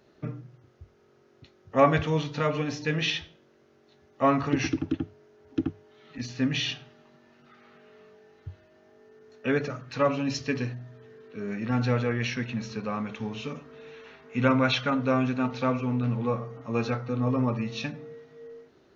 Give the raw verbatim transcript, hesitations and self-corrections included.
Ahmet Oğuz'u Trabzon istemiş. Ankara istemiş. Evet, Trabzon istedi. Ee, İlhan Cavcav Yaşıyorken istedi Ahmet Oğuz'u. İlhan Başkan daha önceden Trabzon'dan alacaklarını alamadığı için